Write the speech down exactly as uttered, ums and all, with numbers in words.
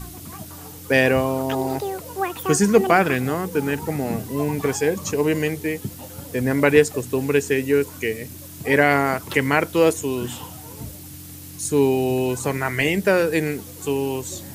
Pero pues es lo padre, ¿no? Tener como un research. Obviamente tenían varias costumbres ellos, que era quemar todas sus sus ornamentas, en sus